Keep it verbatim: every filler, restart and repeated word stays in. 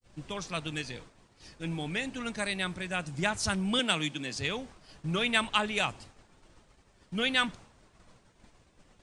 întors la Dumnezeu. În momentul în care ne-am predat viața în mâna lui Dumnezeu, noi ne-am aliat. Noi ne-am